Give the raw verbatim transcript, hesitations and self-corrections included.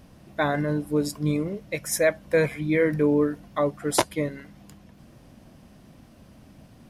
The panel was new except the rear door outer skin.